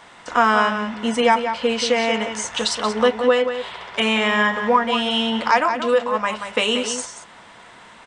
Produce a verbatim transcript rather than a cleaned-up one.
Um, easy application. It's just a liquid. And warning, I don't do it on my face.